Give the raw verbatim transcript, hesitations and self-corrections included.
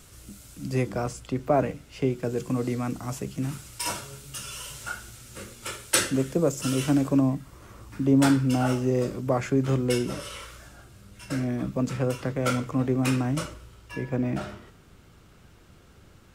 যে কাজটি পারে সেই কাজের কোনো ডিমান্ড আছে কিনা। দেখতে পাচ্ছেন এখানে কোনো ডিমান্ড নাই যে বাসুই ধরলেই পঞ্চাশ হাজার টাকা, এমন কোনো ডিমান্ড নাই এখানে।